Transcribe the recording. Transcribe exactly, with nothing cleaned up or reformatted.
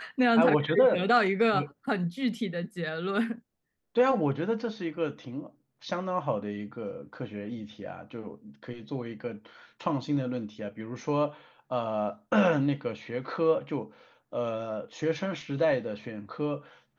那样哎，才可以我觉得得到一我个很具体的结论。对啊，我觉得这是一个挺相当好的一个科学议题啊，就可以作为一个创新的论题啊。比如说，呃，那个学科就呃学生时代的选科，